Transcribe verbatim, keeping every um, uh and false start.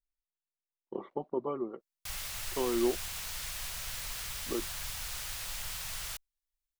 Franchement, pas mal, ouais. T'as raison. Bah,